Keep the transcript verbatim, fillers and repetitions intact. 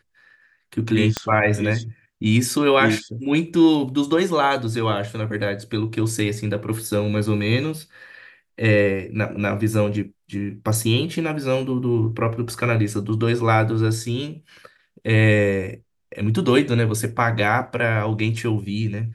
que o cliente Isso, faz, né? isso, E isso eu acho isso. muito dos dois lados, eu acho, na verdade, pelo que eu sei assim da profissão, mais ou menos, é, na, na visão de, de paciente e na visão do, do próprio psicanalista, dos dois lados, assim, é, é muito doido, né? Você pagar para alguém te ouvir, né?